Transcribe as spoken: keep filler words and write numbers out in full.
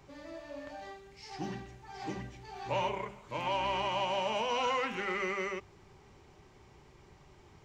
Чуть, чуть порхает